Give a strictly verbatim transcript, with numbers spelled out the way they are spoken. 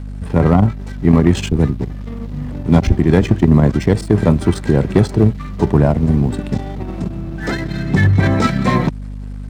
Ферран и Морис Шевалье. В нашей передаче принимают участие французские оркестры популярной музыки.